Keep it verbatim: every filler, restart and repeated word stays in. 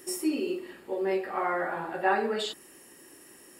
C will make our uh, evaluation